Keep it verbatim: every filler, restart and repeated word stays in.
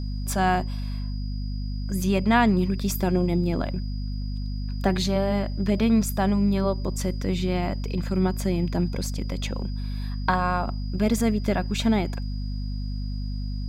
se z jednání hnutí STANu neměli. Takže vedení STANu mělo pocit, že ty informace jim tam prostě tečou. A verze Víta Rakušana je